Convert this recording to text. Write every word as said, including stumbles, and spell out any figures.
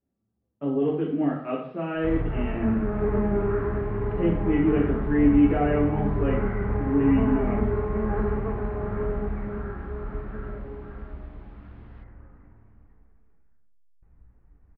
a little bit more upside and take maybe like a three and D guy almost, like maybe uh,